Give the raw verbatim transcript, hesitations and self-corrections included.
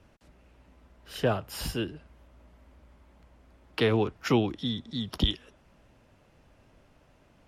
下次给我注意一点。